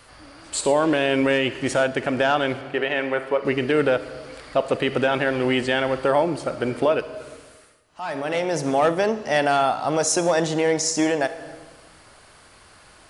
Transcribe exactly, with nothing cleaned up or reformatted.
storm, and we decided to come down and give a hand with what we can do to help the people down here in Louisiana with their homes that have been flooded. Hi, my name is Marvin, and uh, I'm a civil engineering student at